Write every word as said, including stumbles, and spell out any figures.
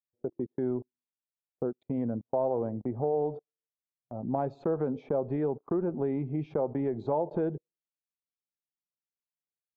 fifty-two, thirteen and following. Behold, uh, my servant shall deal prudently, he shall be exalted,